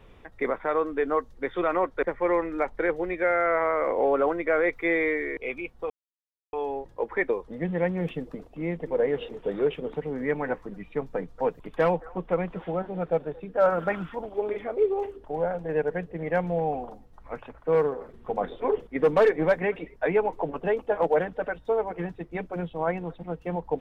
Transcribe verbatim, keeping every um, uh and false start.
que pasaron de, nor- de sur a norte. Estas fueron las tres únicas, o la única vez que he visto objetos. Yo en el año ochenta y siete, por ahí ochenta y ocho, nosotros vivíamos en la fundición Paipote. Estábamos justamente jugando una tardecita baby fútbol con mis amigos, jugando y de repente miramos al sector como al sur, y don Mario iba a creer que habíamos como treinta o cuarenta personas, porque en ese tiempo, en esos años, nosotros hacíamos como